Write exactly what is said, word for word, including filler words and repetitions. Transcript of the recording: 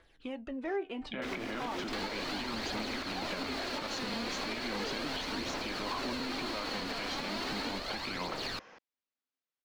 He had been very intimate with Tom.